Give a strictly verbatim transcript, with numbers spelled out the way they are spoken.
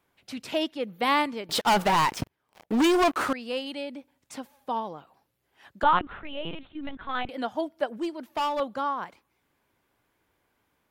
to take advantage of that. We were created to follow. God created humankind in the hope that we would follow God.